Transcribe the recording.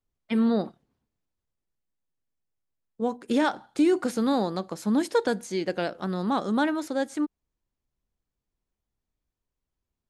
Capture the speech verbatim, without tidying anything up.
え、もう、わ、いや、っていうか、その、なんかその人たち、だから、あの、まあ、生まれも育ちも、